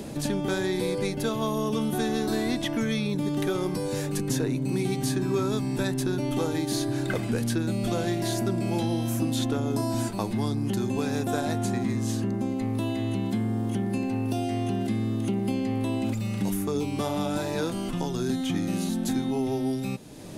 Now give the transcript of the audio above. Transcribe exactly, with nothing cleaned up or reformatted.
In Baby Doll and Village Green had come to take me to a better place, a better place than Walthamstow. I wonder where that is. Offer my apologies to all.